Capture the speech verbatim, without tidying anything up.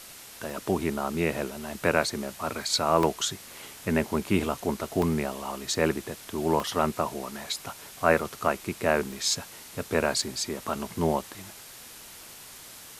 ja puhinaa miehellä näin peräsimen varressa aluksi, ennen kuin kihlakunta kunnialla oli selvitetty ulos rantahuoneesta, airot kaikki käynnissä ja peräsin siepannut nuotin.